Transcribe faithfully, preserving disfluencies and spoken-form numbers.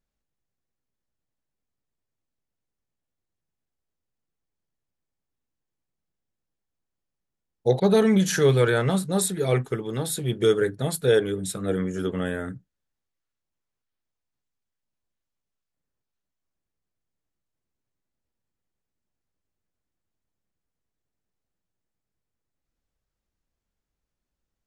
O kadar mı içiyorlar ya? Nasıl, nasıl bir alkol bu? Nasıl bir böbrek? Nasıl dayanıyor insanların vücudu buna ya?